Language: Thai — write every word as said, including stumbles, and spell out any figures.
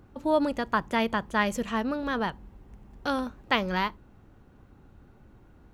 ก็พูดว่ามึงจะตัดใจตัดใจสุดท้ายมึงมาแบบเออแต่งแล้ว